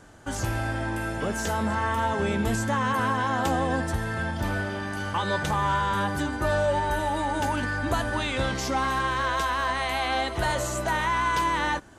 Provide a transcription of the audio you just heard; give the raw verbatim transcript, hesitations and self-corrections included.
But somehow we missed out on the pot of gold. But we'll try best that